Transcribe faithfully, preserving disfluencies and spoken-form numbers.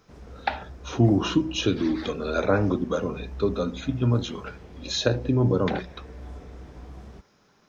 Fu succeduto nel rango di baronetto dal figlio maggiore, il settimo baronetto.